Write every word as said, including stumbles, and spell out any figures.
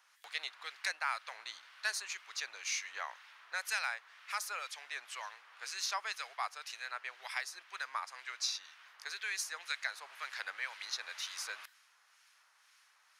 我给你更更大的动力，但是却不见得需要。那再来，他设了充电桩，可是消费者我把车停在那边，我还是不能马上就骑。可是对于使用者感受部分，可能没有明显的提升。